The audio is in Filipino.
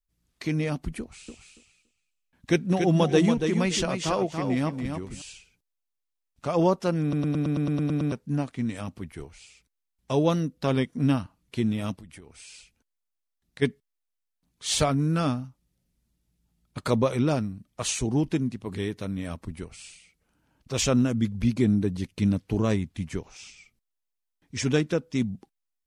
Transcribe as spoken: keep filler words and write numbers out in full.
kini Apo Diyos. Ket no umadayo ti may sa tao kini Apo Diyos, kaawatan at na kini Apo Diyos, awan talek na kini Apo Diyos. Ket saan na akabailan asurutin ti pagayitan ni Apo Diyos. Tasan na bigbigen da di kinaturay ti Diyos. Isu dayta ti